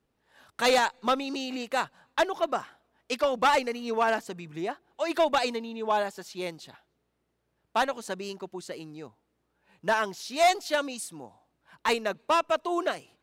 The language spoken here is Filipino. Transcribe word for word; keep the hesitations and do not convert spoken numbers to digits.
Kaya mamimili ka. Ano ka ba? Ikaw ba ay naniniwala sa Biblia? O ikaw ba ay naniniwala sa siyensya? Paano ko sabihin ko po sa inyo na ang siyensya mismo ay nagpapatunay